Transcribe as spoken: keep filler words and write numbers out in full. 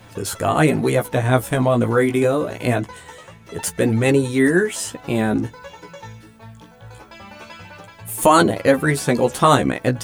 this guy, and we have to have him on the radio, and it's been many years, and fun every single time. And